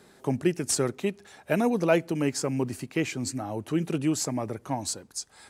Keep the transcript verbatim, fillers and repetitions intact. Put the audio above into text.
completed circuit, and I would like to make some modifications now to introduce some other concepts.